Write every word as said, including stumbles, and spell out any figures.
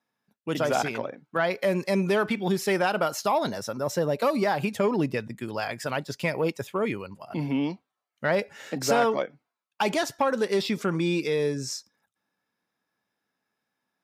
which exactly. I've seen, right? And and there are people who say that about Stalinism. They'll say like, oh yeah, he totally did the gulags, and I just can't wait to throw you in one, mm-hmm. right? Exactly. So I guess part of the issue for me is